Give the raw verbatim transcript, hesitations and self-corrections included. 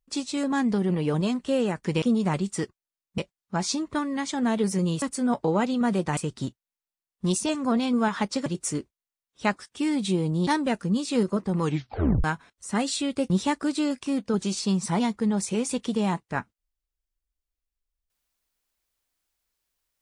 はちじゅうまんドルのよねん契約でに打率。ワシントンナショナルズにさつの終わりまで在籍。にせんごねんははち打率。ひゃくきゅうじゅうに、さんびゃくにじゅうごともリが最終的にひゃくじゅうきゅうと自身最悪の成績であった。